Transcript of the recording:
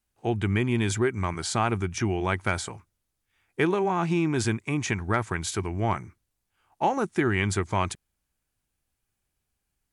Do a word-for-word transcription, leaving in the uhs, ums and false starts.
Old Dominion is written on the side of the jewel-like vessel. Elohim is an ancient reference to the One. All Ethereans are thought